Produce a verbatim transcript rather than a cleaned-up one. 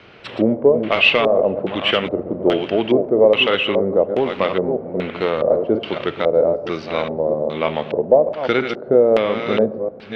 scumpă, așa am făcut și anul trecut două poduri pe Valea Șaisului lângă Apol, mai avem încă acest pod pe care astăzi l-am aprobat. Cred că